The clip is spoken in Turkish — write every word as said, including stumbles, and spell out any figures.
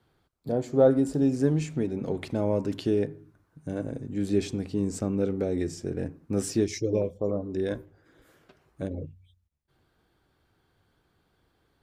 Ya şu belgeseli izlemiş miydin? Okinawa'daki e, yüz yaşındaki insanların belgeseli. Nasıl yaşıyorlar falan diye. Evet.